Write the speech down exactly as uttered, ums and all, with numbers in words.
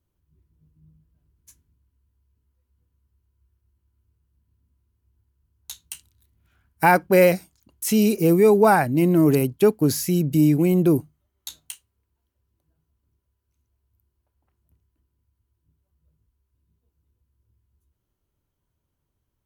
Apẹ tí ewé wà nínú rẹ̀ jókòó síbi wíńdò.